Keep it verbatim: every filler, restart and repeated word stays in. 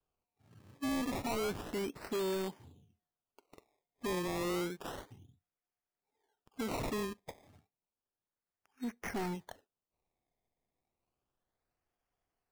How your feet feel, your legs, your feet, your trunk,